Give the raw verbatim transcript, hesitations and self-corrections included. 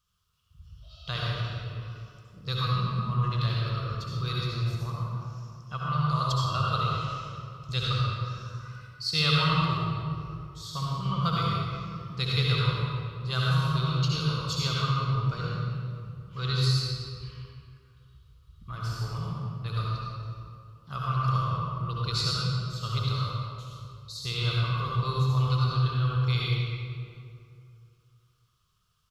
type देखो already type कर where is your phone आपण टच कला परे देखो से आपण संपूर्ण भाव देखे देबो जे आपण केउठी अछि आपण mobile where is my phone देखो आपण लोकेशन सहित से आपण को फोन देखो